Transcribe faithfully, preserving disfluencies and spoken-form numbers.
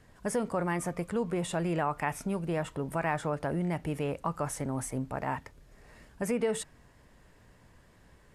Az önkormányzati klub és a Lila Akác nyugdíjas klub varázsolta ünnepivé a kaszinó színpadát. Az idős